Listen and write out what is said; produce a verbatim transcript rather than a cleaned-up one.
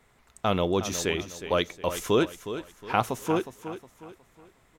I don't know, what'd you say, like a foot? Half a foot?